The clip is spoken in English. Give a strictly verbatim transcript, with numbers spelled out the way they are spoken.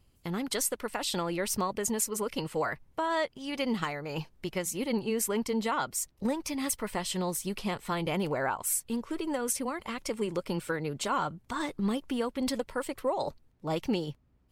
And I'm just the professional your small business was looking for. But you didn't hire me because you didn't use LinkedIn Jobs. LinkedIn has professionals you can't find anywhere else, including those who aren't actively looking for a new job, but might be open to the perfect role, like me.